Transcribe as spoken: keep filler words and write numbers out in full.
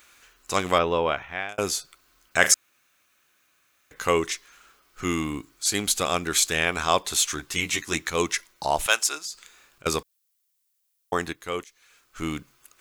Tagovailoa has excellent coach who seems to understand how to strategically coach offenses as a oriented coach who